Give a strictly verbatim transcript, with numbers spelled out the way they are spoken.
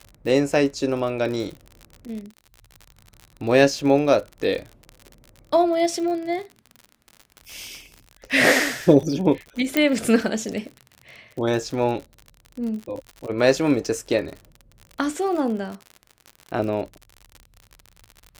連載中の漫画に、うん、もやしもんがあって。あ、もやしもんね。微生物の話ね。もやしもん、うん、俺もやしもんめっちゃ好きやねん。あ、そうなんだ。あの